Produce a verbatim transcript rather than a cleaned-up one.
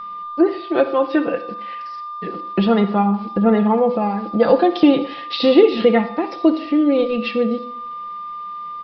Je vais pas te mentir, j'en ai pas, j'en ai vraiment pas. Il y a aucun qui... Je te jure, je regarde pas trop de films et que je me dis...